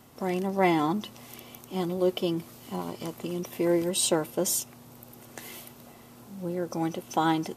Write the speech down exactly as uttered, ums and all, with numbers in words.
brain around and looking uh, at the inferior surface, we are going to find